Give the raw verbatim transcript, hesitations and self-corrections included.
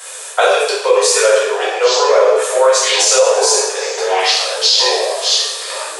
I live to boast that I've been ridden over by the forest itself as if